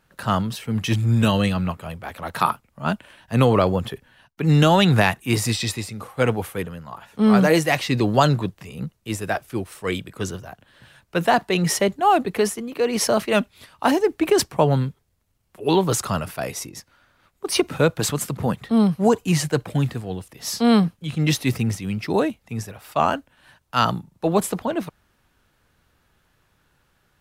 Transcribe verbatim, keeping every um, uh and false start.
comes from just knowing I'm not going back and I can't, right? And nor would I want to. But knowing that is, is just this incredible freedom in life, mm. right? That is actually the one good thing, is that that feel free because of that. But that being said, no, because then you go to yourself, you know, I think the biggest problem all of us kind of face is, what's your purpose? What's the point? Mm. What is the point of all of this? Mm. You can just do things that you enjoy, things that are fun, um, but what's the point of it?